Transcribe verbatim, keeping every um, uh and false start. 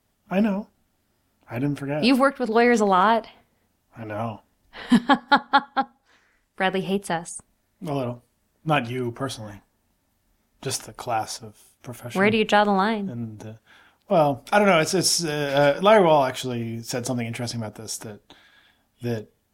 I know. I didn't forget. You've worked with lawyers a lot. I know. Bradley hates us. A little. Not you personally. Just the class of professionals. Where do you draw the line? And uh, well, I don't know. It's it's uh, uh, Larry Wall actually said something interesting about this, that that